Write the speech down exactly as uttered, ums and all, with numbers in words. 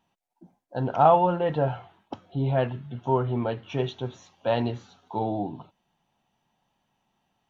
An hour later he had before him a chest of Spanish gold.